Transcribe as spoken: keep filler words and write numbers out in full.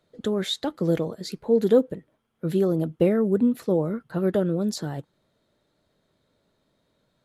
The door stuck a little as he pulled it open, revealing a bare wooden floor covered on one side.